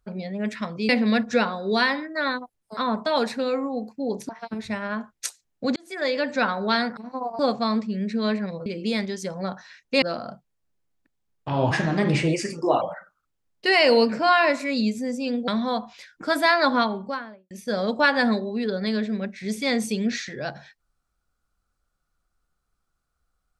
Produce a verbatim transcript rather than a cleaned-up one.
里面那个场地什么转弯呐、哦，倒车入库，还有啥？我就记得一个转弯，然后侧方停车什么，自己练就行了。练的，哦，是吗？那你是一次性多少个？对，我科二是一次性，然后科三的话我挂了一次，我挂在很无语的那个什么直线行驶，